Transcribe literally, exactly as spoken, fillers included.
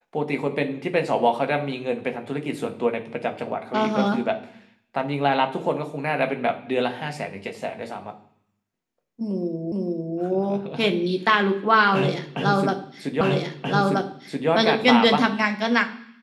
ปกติคนเป็นที่เป็นสวเขาจะมีเงินไปทำธุรกิจส่วนตัวในประจำจังหวัดเขาอีกก็อ่าฮะคือแบบตามจริงรายรับทุกคนก็คงน่าจะเป็นแบบเดือนละห้าแสนถึงเจ็ดแสนด้วยซ้ำอะ หมูหมูเห็นนี้ตาลุกวาวเลยอะเรา สุดแบบสุดยอดสุดเราแบบสุดยอตอนนี้ดการเงินเดือนฟาร์มปะทำงานก็หนัก